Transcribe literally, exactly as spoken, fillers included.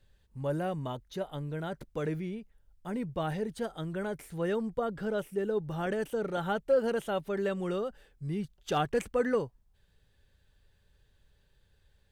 मला मागच्या अंगणात पडवी आणि बाहेरच्या अंगणात स्वयंपाकघर असलेलं भाड्याचं राहतं घर सापडल्यामुळं मी चाटच पडलो.